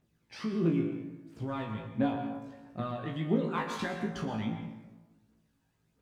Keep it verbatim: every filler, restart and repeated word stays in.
truly thriving. Now, uh, if you will, Acts chapter twenty,